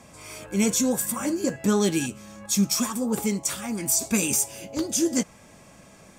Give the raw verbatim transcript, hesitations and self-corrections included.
in it you will find the ability to travel within time and space into the